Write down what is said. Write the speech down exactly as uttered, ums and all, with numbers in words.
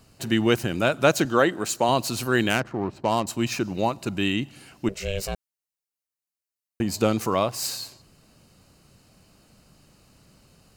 to be with him. That, that's a great response. It's a very natural response. We should want to be with Jesus. He's done for us.